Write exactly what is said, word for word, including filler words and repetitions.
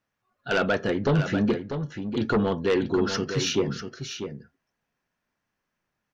À la bataille d'Ampfing, il commande l'aile gauche autrichienne.